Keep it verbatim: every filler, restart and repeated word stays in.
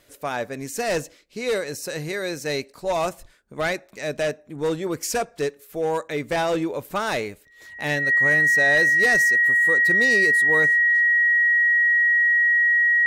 five. And he says, here is here is a cloth, right, uh, that will you accept it for a value of five? And the Kohen says, yes, for, for, to me it's worth